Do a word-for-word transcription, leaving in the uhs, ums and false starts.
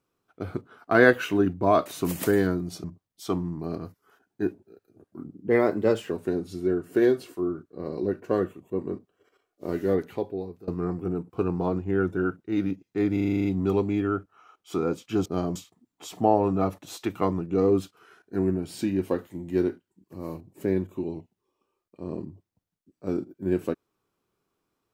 I actually bought some fans, some, uh, it, they're not industrial fans, they're fans for uh, electronic equipment. I got a couple of them, and I'm going to put them on here. They're eighty, eighty millimeter, so that's just um, small enough to stick on the goes. And we're going to see if I can get it uh, fan cool. Um, uh, and if I